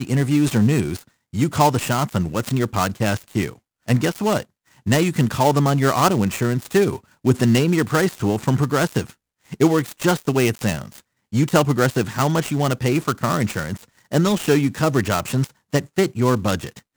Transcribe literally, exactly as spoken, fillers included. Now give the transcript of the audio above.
interviews, or news, you call the shots on what's in your podcast queue. And guess what? Now you can call them on your auto insurance too with the Name Your Price tool from Progressive. It works just the way it sounds. You tell Progressive how much you want to pay for car insurance, and they'll show you coverage options that fit your budget.